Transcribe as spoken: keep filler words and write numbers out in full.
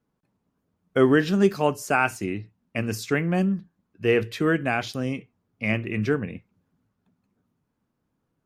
Originally called Sassy and the Stringmen, they have toured nationally and in Germany.